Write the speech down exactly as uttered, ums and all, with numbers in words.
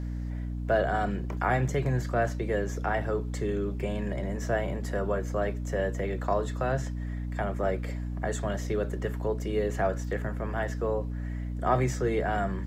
But um, I'm taking this class because I hope to gain an insight into what it's like to take a college class. Kind of like, I just want to see what the difficulty is, how it's different from high school. And obviously, um,